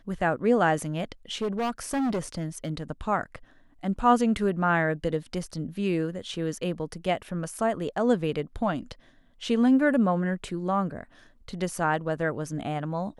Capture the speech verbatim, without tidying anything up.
Without realizing it, she had walked some distance into the park, and pausing to admire a bit of distant view that she was able to get from a slightly elevated point, she lingered a moment or two longer to decide whether it was an animal